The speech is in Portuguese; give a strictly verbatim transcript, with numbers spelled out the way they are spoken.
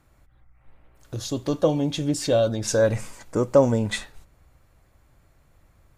Eu sou totalmente viciado em série. Totalmente.